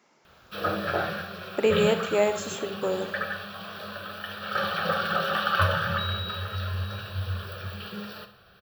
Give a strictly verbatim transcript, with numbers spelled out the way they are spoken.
Привет, яйца судьбы.